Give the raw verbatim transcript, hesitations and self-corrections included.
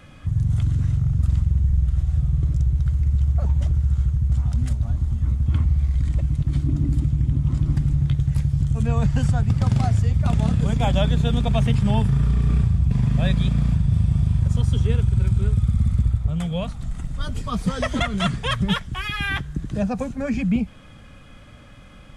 Ô meu, eu só vi que eu passei com a moto. Ô Ricardo, olha que eu estou meu capacete novo. Olha aqui. É só sujeira, fica tranquilo. Mas não gosto. Mas tu passou ali, mano. Essa foi pro meu gibi.